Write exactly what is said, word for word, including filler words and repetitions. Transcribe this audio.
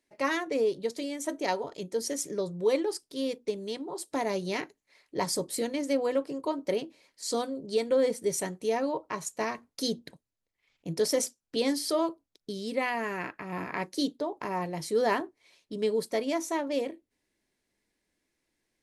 Acá de, yo estoy en Santiago, entonces los vuelos que tenemos para allá, las opciones de vuelo que encontré son yendo desde Santiago hasta Quito. Entonces pienso ir a, a- a Quito, a la ciudad, y me gustaría saber